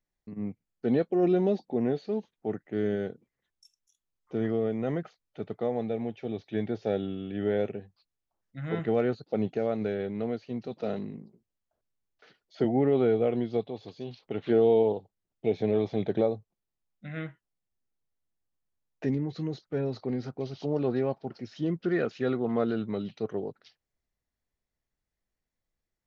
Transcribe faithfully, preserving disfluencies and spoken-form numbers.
Mm, Tenía problemas con eso porque, te digo, en Amex te tocaba mandar mucho a los clientes al I B R, porque Ujú. varios se paniqueaban de no me siento tan seguro de dar mis datos así, prefiero presionarlos en el teclado. Ujú. Teníamos unos pedos con esa cosa, cómo lo lleva, porque siempre hacía algo mal el maldito robot.